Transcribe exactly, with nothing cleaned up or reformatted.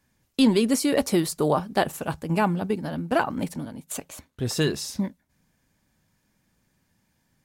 invigdes ju ett hus då därför att den gamla byggnaden brann nittonhundranittiosex. Precis. Mm.